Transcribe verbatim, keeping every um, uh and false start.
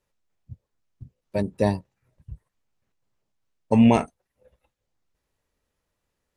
فانت هم